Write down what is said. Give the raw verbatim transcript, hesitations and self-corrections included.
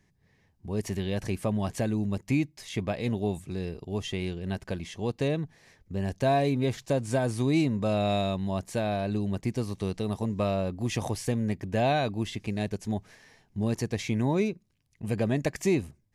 מועצת עיריית חיפה מועצה לעומתית, שבה אין רוב לראש העיר עינת קליש רותם. בינתיים יש קצת זעזועים במועצה הלעומתית הזאת, או יותר נכון בגוש החוסם נגדה, הגוש שכינה את עצמו מועצת השינוי, וגם אין תקציב.